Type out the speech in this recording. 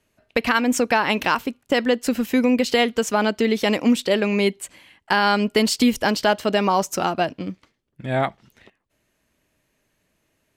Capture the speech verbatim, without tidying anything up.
bekamen sogar ein Grafiktablet zur Verfügung gestellt. Das war natürlich eine Umstellung mit ähm, dem Stift anstatt vor der Maus zu arbeiten. Ja.